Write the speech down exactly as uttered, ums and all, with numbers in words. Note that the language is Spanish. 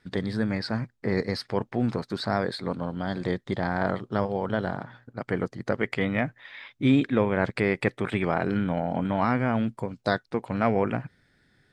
El tenis de mesa eh, es por puntos, tú sabes, lo normal de tirar la bola, la, la pelotita pequeña y lograr que, que tu rival no, no haga un contacto con la bola